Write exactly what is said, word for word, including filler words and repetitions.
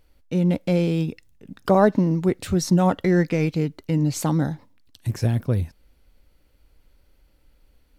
in a garden which was not irrigated in the summer. Exactly.